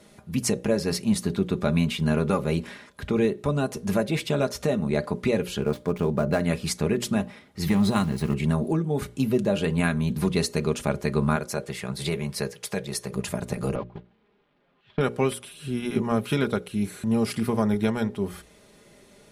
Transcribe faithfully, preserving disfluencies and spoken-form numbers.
wiceprezes Instytutu Pamięci Narodowej, który ponad dwadzieścia lat temu jako pierwszy rozpoczął badania historyczne związane z rodziną Ulmów i wydarzeniami dwudziestego czwartego marca tysiąc dziewięćset czterdziestego czwartego roku. Historia Polski ma wiele takich nieoszlifowanych diamentów.